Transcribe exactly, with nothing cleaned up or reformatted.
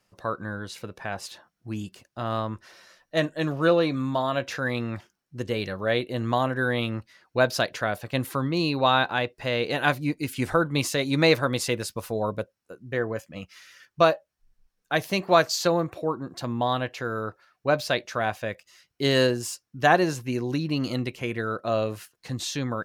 partners for the past week, um, and, and really monitoring the data, right? And monitoring website traffic. And for me, why I pay, and I've, you, if you've heard me say, you may have heard me say this before, but bear with me. But I think what's so important to monitor website traffic is that is the leading indicator of consumer